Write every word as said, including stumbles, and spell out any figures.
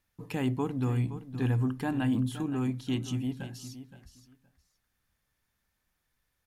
Kaj bordoj de la vulkanaj insuloj kie ĝi vivas.